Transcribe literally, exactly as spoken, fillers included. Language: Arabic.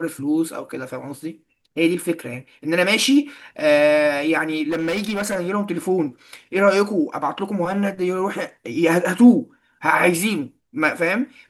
فلوس او كده، فاهم قصدي؟ هي دي الفكره يعني، ان انا ماشي. آه يعني لما يجي مثلا يجي لهم تليفون، ايه رايكم ابعت لكم مهند يروح ي- هاتوه، ه- عايزينه، ما فاهم.